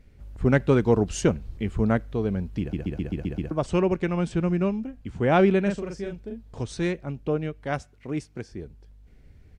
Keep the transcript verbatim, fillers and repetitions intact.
Fue un acto de corrupción y fue un acto de mentira. Solo porque no mencionó mi nombre y fue hábil en eso, presidente. José Antonio Kast Riz, presidente.